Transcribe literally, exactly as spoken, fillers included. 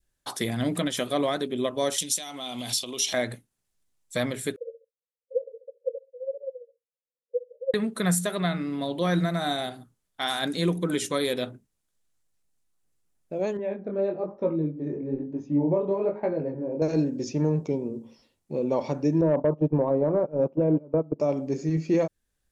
يعني ممكن اشغله عادي بال اربعة وعشرين ساعه ما, ما يحصلوش حاجه. فاهم الفكره؟ ممكن استغنى عن موضوع ان انا انقله كل شويه ده. تمام، يعني انت مايل اكتر للب... للبي سي. وبرضه اقول لك حاجه، لان اداء البي سي ممكن لو حددنا بادجت معينه هتلاقي الاداء بتاع البي سي فيها